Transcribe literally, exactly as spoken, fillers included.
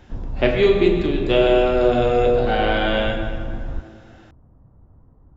Have you been to the uh,